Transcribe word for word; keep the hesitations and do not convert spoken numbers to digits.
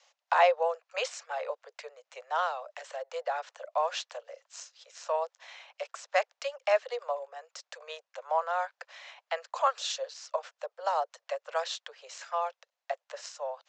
I won't miss my opportunity now as I did after Austerlitz, he thought, expecting every moment to meet the monarch and conscious of the blood that rushed to his heart at the thought.